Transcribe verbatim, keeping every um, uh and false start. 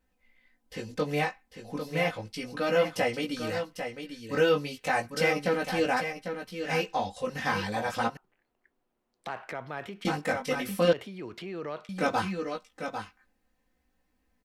ถึงตรงเนี้ยถึงคุณแม่ของจิมก็เริ่มใจไม่ดีแล้วเริ่มใจไม่ดีเริ่มมีการแจ้งเจ้าหน้าที่รัฐให้ออกค้นหาแล้วนะครับตัดกลับมาที่จิมกับเจนนิเฟอร์ที่อยู่ที่รถกระบะที่รถกระบะ